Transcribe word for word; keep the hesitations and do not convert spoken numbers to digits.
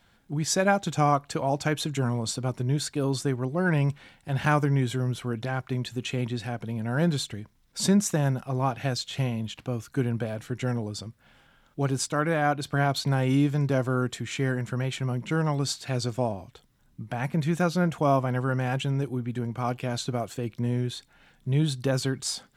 We set out to talk to all types of journalists about the new skills they were learning and how their newsrooms were adapting to the changes happening in our industry. Since then, a lot has changed, both good and bad, for journalism. What had started out as perhaps a naive endeavor to share information among journalists has evolved. Back in two thousand twelve, I never imagined that we'd be doing podcasts about fake news, news deserts,